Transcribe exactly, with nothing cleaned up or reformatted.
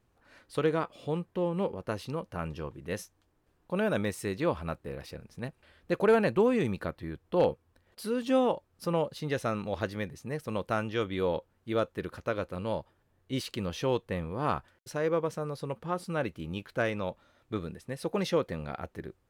それが本当の私の誕生日です。このようなメッセージを放っていらっしゃるんですね。で、これはね、どういう意味かというと、通常、その信者さんをはじめですね、その誕生日を祝っている方々の意識の焦点は、サイババさんのそのパーソナリティ、肉体の部分ですね、そこに焦点が合ってる